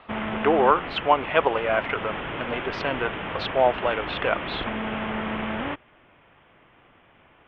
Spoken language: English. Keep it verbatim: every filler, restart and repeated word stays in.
The door swung heavily after them, and they descended a small flight of steps.